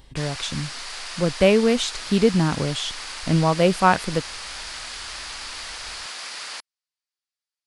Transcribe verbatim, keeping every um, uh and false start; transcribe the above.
direction. What they wished, he did not wish, and while they fought for the